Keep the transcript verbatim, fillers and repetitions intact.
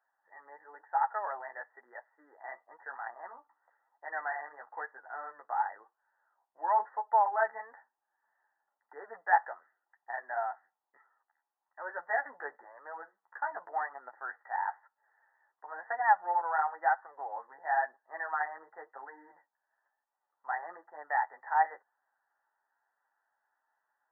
in Major League Soccer, Orlando City F C and Inter Miami. Inter Miami, of course, is owned by world football legend David Beckham. And uh, it was a very good game. It was kind of boring in the first half. But when the second half rolled around, we got some goals. We had Inter Miami take the lead. Miami came back and tied it.